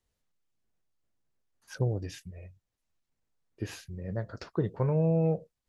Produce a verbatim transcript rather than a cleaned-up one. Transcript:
そうですね。ですね。なんか特にこの